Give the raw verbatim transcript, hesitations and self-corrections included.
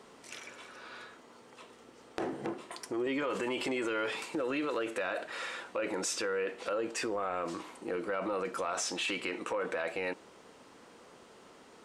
And there you go. Then you can either, you know, leave it like that, or you can stir it. I like to, um, you know, grab another glass and shake it and pour it back in.